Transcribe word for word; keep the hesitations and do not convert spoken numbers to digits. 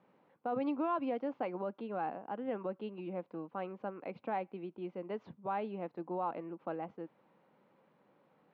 But when you grow up, you are just like working, what. Other than working, you have to find some extra activities, and that's why you have to go out and look for lessons.